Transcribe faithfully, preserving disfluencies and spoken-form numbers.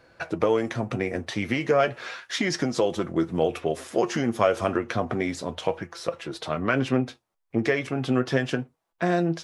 At the Boeing Company and T V Guide, she's consulted with multiple Fortune five hundred companies on topics such as time management, engagement and retention, and